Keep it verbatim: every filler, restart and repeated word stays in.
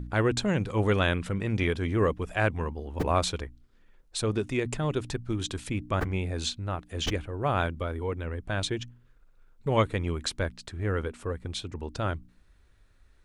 I returned overland from India to Europe with admirable velocity, so that the account of Tipu's defeat by me has not as yet arrived by the ordinary passage, nor can you expect to hear of it for a considerable time.